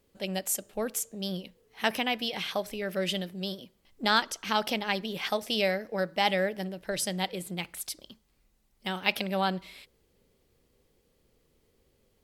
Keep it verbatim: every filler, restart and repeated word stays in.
something that supports me. How can I be a healthier version of me? Not how can I be healthier or better than the person that is next to me. Now, I can go on